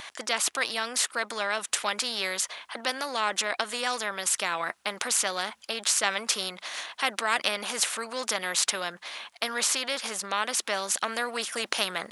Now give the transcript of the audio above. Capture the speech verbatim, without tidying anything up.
The desperate young scribbler of twenty years had been the lodger of the elder Miss Gower, and Priscilla, aged seventeen, had brought in his frugal dinners to him, and receipted his modest bills on their weekly payment.